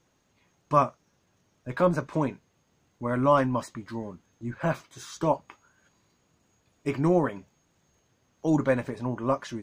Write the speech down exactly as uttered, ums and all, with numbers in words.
But there comes a point where a line must be drawn. You have to stop ignoring all the benefits and all the luxuries